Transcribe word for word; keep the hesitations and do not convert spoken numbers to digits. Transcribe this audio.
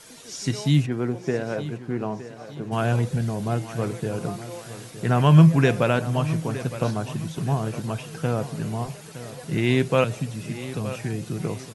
Si, si, je veux le faire un peu plus lentement, à un rythme normal, tu vas le faire. Donc, généralement, même pour les balades, moi, je ne conseille pas marcher doucement, hein, je marche très rapidement. Et par la suite, je suis tout en sueur et tout. Donc,